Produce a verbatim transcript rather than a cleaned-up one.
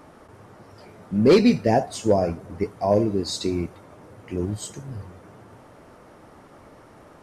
Maybe that's why they always stayed close to me.